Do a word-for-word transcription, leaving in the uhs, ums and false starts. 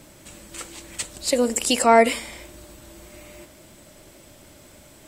Let's take a look at the key card.